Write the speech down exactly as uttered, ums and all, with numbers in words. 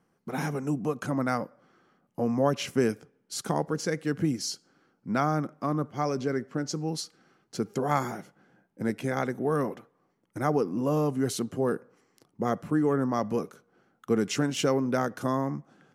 But I have a new book coming out on March fifth. It's called Protect Your Peace, Non-Unapologetic Principles to Thrive in a Chaotic World. And I would love your support by pre-ordering my book. Go to trent shelton dot com